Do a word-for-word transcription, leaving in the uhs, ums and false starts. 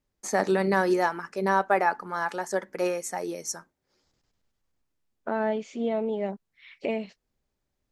hacerlo en Navidad, más que nada para como dar la sorpresa y eso. Ay, sí, amiga.